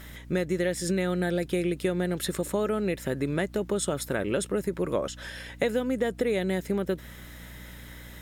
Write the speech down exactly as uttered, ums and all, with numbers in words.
Με αντιδράσεις νέων αλλά και ηλικιωμένων ψηφοφόρων ήρθε αντιμέτωπος ο Αυστραλός Πρωθυπουργός. εβδομήντα τρία νέα θύματα